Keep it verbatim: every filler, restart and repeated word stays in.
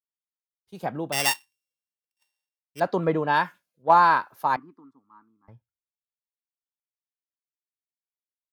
พี่แคปรูปไปให้แล้วแล้วตุนไปดูนะว่าไฟล์ที่ตุนส่งมามีไหม